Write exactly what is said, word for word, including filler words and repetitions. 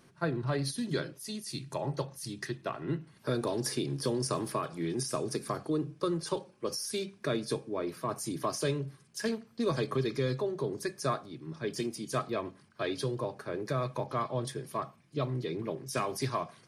係唔係宣揚支持港獨自決等。香港前終審法院首席法官敦促律師繼續為法治發聲，稱呢個係佢哋嘅公共職責，而唔係政治責任。喺中國強加國家安全法陰影籠罩之下，